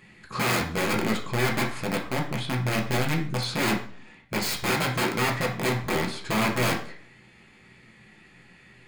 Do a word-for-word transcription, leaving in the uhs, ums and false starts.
Cloudberry was cleared up for the purpose of maintaining the slope as spread of the earth of impulse to a break.